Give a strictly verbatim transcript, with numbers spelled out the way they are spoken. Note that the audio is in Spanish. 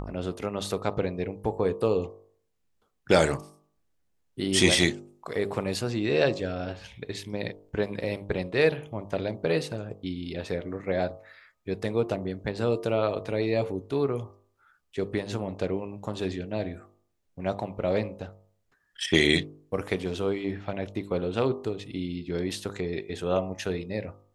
A nosotros nos toca aprender un poco de todo. Claro, Y sí, bueno, sí. eh, con esas ideas ya es me- pren- emprender, montar la empresa y hacerlo real. Yo tengo también pensado otra, otra idea a futuro. Yo pienso montar un concesionario, una compraventa, Sí, porque yo soy fanático de los autos y yo he visto que eso da mucho dinero.